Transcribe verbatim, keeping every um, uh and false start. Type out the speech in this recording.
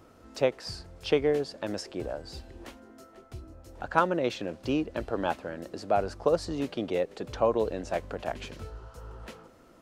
ticks, chiggers, and mosquitoes. A combination of DEET and permethrin is about as close as you can get to total insect protection.